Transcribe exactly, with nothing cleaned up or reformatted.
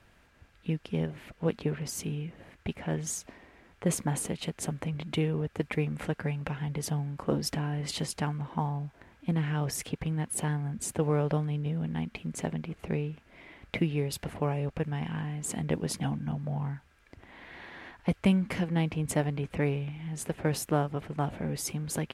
You give what you receive, because this message had something to do with the dream flickering behind his own closed eyes just down the hall, in a house keeping that silence the world only knew in nineteen seventy-three, two years before I opened my eyes, and it was known no more. I think of nineteen seventy-three as the first love of a lover who seems like